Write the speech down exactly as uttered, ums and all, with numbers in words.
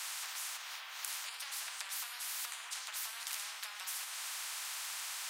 Estas personas son muchas personas que han capacitado